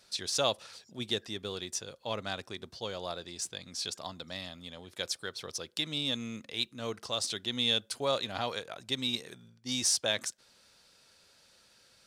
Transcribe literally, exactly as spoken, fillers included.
yourself, we get the ability to automatically deploy a lot of these things just on demand. You know, we've got scripts where it's like, give me an eight node cluster, give me a twelve, you know, how, give me these specs.